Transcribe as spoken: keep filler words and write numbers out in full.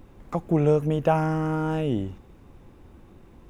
ก็กูเลิกไม่ได้